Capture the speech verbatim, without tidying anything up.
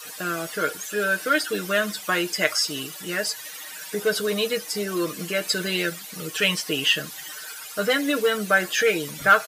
uh, first we went by taxi, yes, because we needed to get to the train station. Then we went by train. That